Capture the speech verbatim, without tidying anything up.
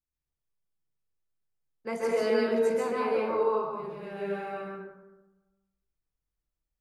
L'essere universitario per...